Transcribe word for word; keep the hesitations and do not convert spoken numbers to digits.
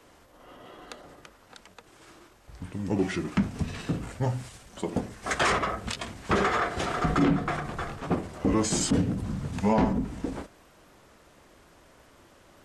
Obok siebie. No, co? Raz, dwa.